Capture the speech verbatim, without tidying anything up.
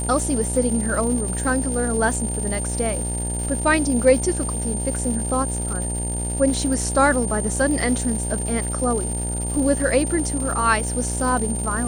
Elsie was sitting in her own room trying to learn a lesson for the next day, but finding great difficulty in fixing her thoughts upon it, when she was startled by the sudden entrance of Aunt Chloe, who with her apron to her eyes was sobbing violently.